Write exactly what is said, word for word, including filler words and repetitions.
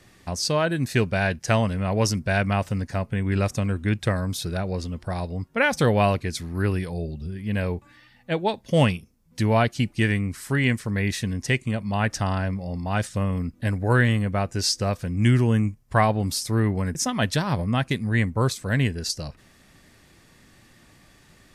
So I didn't feel bad telling him. I wasn't bad-mouthing the company. We left under good terms, so that wasn't a problem. But after a while, it gets really old. You know, at what point do I keep giving free information and taking up my time on my phone and worrying about this stuff and noodling problems through when it's not my job? I'm not getting reimbursed for any of this stuff.